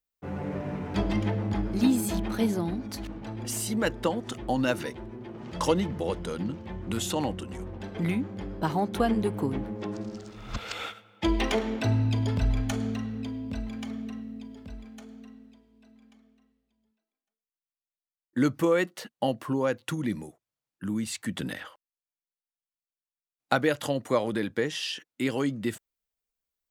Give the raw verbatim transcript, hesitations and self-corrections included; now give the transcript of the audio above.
Lizy présente Si ma tante en avait. Chronique bretonne de San Antonio. Lu par Antoine Decaune. Le poète emploie tous les mots. Louis Kutener. À Bertrand Poirot Delpech, héroïque des